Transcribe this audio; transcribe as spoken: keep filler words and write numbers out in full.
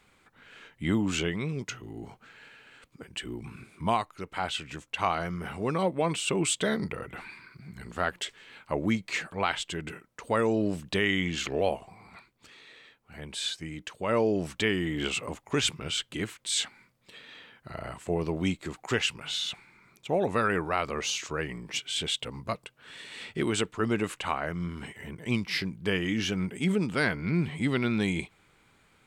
using to, to mark the passage of time were not once so standard. In fact, a week lasted twelve days long. Hence the twelve days of Christmas gifts uh, for the week of Christmas. It's all a very rather strange system, but it was a primitive time in ancient days, and even then, even in the